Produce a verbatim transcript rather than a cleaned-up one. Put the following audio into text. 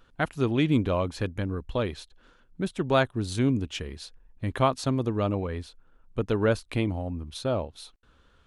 After the leading dogs had been replaced, Mister Black resumed the chase and caught some of the runaways, but the rest came home themselves.